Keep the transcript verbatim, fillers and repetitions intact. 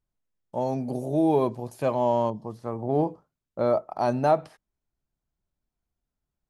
En gros, euh, pour te faire, en- pour te faire gros, euh, à Naples,